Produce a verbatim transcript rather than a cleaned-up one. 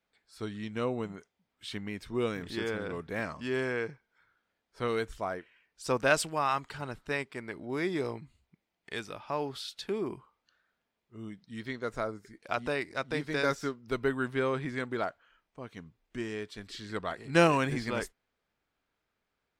So you know when she meets William, shit's yeah. gonna go down. Yeah. So it's like. So that's why I'm kind of thinking that William is a host too. Ooh, you think that's how? I think. I think, you think that's, that's the, the big reveal. He's gonna be like, "Fucking bitch," and she's gonna be like, "No," and he's gonna. Like,